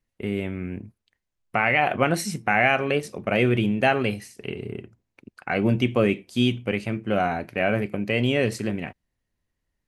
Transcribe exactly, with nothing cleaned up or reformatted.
em, pagar, bueno, no sé si pagarles o por ahí brindarles eh, algún tipo de kit, por ejemplo, a creadores de contenido y decirles, mira,